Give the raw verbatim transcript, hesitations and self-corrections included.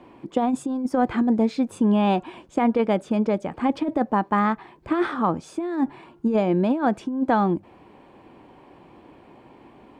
专心做他们的事情。诶，像这个牵着脚踏车的爸爸，他好像也没有听懂